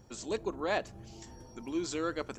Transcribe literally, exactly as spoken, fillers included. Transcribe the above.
It was liquid red. The blue Zerg up at the